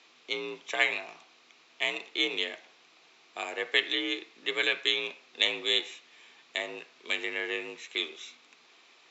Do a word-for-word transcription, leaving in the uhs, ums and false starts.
in China and India are rapidly developing language and engineering skills.